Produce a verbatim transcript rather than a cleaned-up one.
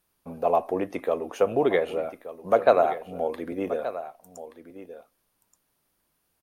De la política luxemburguesa va quedar molt dividida.